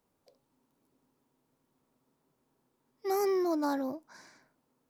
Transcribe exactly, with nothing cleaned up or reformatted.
何のだろう。